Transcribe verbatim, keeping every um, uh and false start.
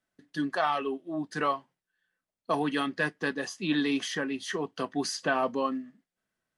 álló útra, ahogyan tetted ezt Illéssel is ott a pusztában.